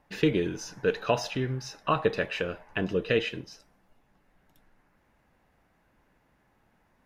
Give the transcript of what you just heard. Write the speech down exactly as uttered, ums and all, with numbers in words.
figures but costumes, architecture, and locations.